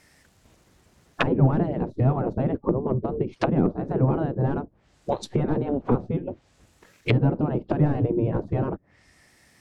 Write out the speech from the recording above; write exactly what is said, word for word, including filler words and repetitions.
Hay lugares de la ciudad de Buenos Aires con un montón de historia. O sea, ese lugar de tener cien años fácil y es darte una historia de la inmigración argentina.